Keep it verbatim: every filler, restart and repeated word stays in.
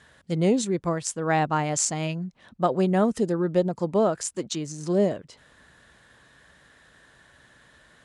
The news reports the rabbi as saying, "But we know through the rabbinical books that Jesus lived."